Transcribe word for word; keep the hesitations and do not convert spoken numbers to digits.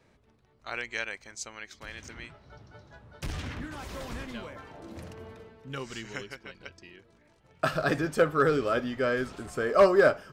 I don't get it. Can someone explain it to me? You're not going anywhere. No. Nobody will explain that to you. I did temporarily lie to you guys and say, oh yeah,